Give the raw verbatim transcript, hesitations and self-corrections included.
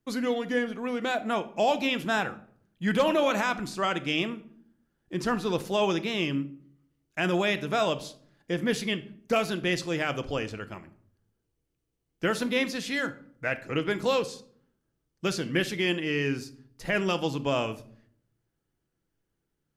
Those are the only games that really matter. No, all games matter. You don't know what happens throughout a game in terms of the flow of the game and the way it develops if Michigan doesn't basically have the plays that are coming. There are some games this year that could have been close. Listen, Michigan is ten levels above